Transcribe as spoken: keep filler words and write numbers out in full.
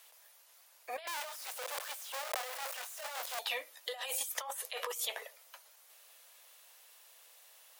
Même alors sous cette oppression, en étant qu'un seul individu, la résistance est possible.